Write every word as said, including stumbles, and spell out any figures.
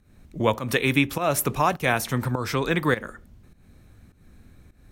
Welcome to A V Plus, the podcast from Commercial Integrator.